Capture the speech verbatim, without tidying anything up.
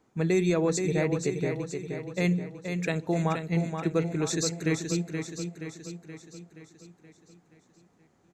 Malaria was eradicated, and trachoma and tuberculosis greatly.